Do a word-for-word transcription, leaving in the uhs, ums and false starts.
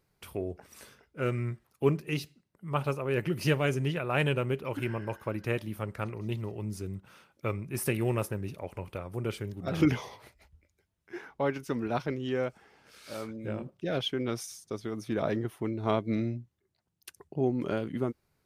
Tro. Ähm, und ich mache das aber ja glücklicherweise nicht alleine, damit auch jemand noch Qualität liefern kann und nicht nur Unsinn. Ähm, ist der Jonas nämlich auch noch da. Wunderschönen guten Tag. Hallo. Heute zum Lachen hier. Ähm, ja. ja, schön, dass, dass wir uns wieder eingefunden haben, um äh, über